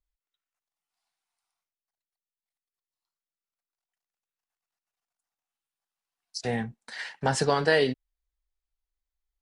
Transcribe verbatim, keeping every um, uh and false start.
Sì. Ma secondo te il